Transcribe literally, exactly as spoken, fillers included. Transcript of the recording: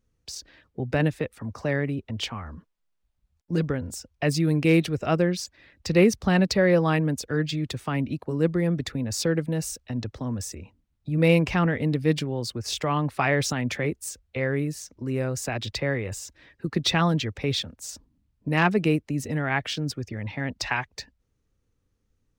will benefit from clarity and charm. Librans, as you engage with others, today's planetary alignments urge you to find equilibrium between assertiveness and diplomacy. You may encounter individuals with strong fire sign traits, Aries, Leo, Sagittarius, who could challenge your patience. Navigate these interactions with your inherent tact